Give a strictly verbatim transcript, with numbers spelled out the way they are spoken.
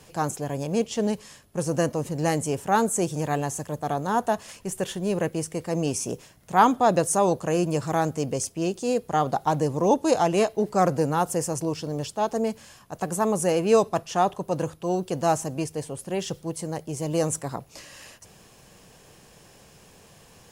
канцлера Нямецчыны, прэзідэнтаў Фінляндіі і Францыі, генеральнага сакратара НАТО і старшыні Еўрапейскай камісіі. Трамп абяцаў Украіне гарантыі бяспекі, правда, ад Европы, але ў каардынацыі са Злучанымі Штатамі, а таксама заявіў пачатку падрыхтоўкі да асабістай сустрэчы Пуціна і Зеленскага.